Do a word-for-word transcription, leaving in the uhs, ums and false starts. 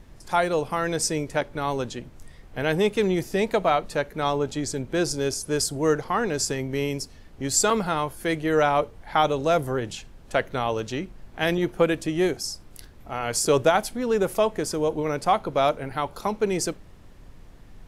titled Harnessing Technology. And I think when you think about technologies in business, this word harnessing means you somehow figure out how to leverage technology and you put it to use. Uh, so that's really the focus of what we want to talk about and how companies